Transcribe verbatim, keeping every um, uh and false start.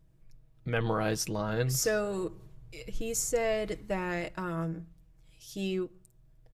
memorized line? So he said that um, he